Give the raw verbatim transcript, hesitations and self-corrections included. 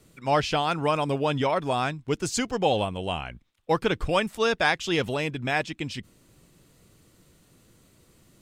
Marshawn run on the one-yard line with the Super Bowl on the line? Or could a coin flip actually have landed Magic in Chicago?